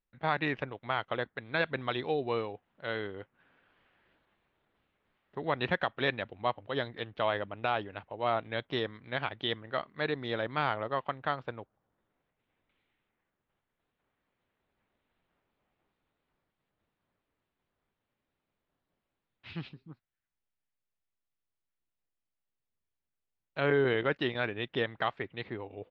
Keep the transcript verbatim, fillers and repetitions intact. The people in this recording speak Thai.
เป็นภาคที่สนุกมากเขาเรียกเป็นน่าจะเป็นมาริโอเวิลด์เออทุกวันนี้ถ้ากลับไปเล่นเนี่ยผมว่าผมก็ยังเอนจอยกับมันได้อยู่นะเพราะว่าเนื้อเกมเนื้อหาเกมมันก็ไม่ได้มีอะไรมากแล้วก็ค่อนข้างสนุกเออก็จริงนะเดี๋ยวนี้เกมกราฟิกนี่คือโอ้โห